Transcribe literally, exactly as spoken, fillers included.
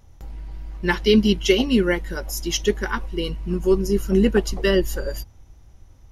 Nachdem die Jamie Records die Stücke ablehnten, wurden sie von Liberty Bell veröffentlicht.